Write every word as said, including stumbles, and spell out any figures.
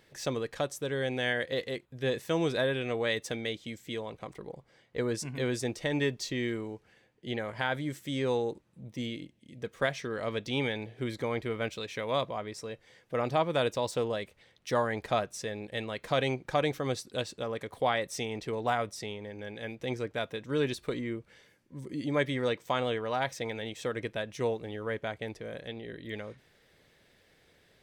some of the cuts that are in there. It, it the film was edited in a way to make you feel uncomfortable. It was mm-hmm. it was intended to, you know, have you feel the the pressure of a demon who's going to eventually show up, obviously. But on top of that, it's also like jarring cuts and, and like cutting cutting from a, a like a quiet scene to a loud scene and, and and things like that that really just put you. You might be like finally relaxing, and then you sort of get that jolt, and you're right back into it, and you're you know.